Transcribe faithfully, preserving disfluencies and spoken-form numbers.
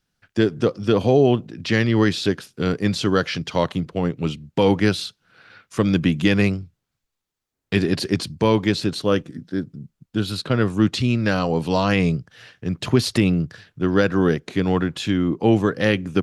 The the the whole January sixth uh, insurrection talking point was bogus from the beginning. It, it's it's bogus. It's like it, there's this kind of routine now of lying and twisting the rhetoric in order to over-egg the